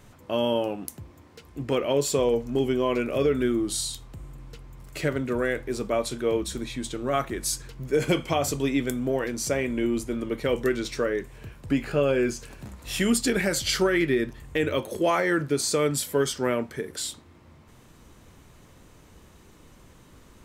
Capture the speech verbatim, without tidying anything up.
Um, but also, moving on in other news, Kevin Durant is about to go to the Houston Rockets. Possibly even more insane news than the Mikal Bridges trade, because Houston has traded and acquired the Suns' first round picks.